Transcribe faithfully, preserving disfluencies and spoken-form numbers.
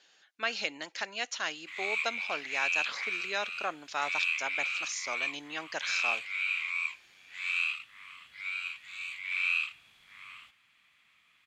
Mae hyn yn caniatáu i bob ymholiad archwilio'r gronfa o ddata berthnasol yn uniongyrchol.